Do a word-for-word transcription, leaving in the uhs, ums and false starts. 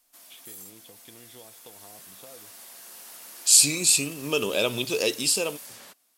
diferente, algo que não enjoasse tão rápido, sabe? Sim, sim, mano, era muito. Isso era